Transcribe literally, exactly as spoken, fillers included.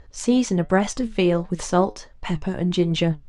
Season a breast of veal with salt, pepper and ginger.